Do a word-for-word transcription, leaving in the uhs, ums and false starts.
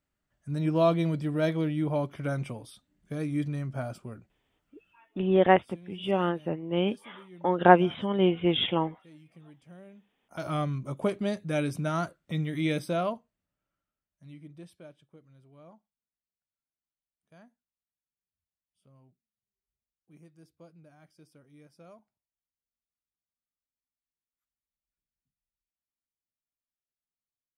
And then you log in with your regular U-Haul credentials. Okay, username and password. Il y reste plusieurs années en gravissant les échelons. Okay, you can return um, equipment that is not in your E S L, and you can dispatch equipment as well. Okay, so we hit this button to access our E S L.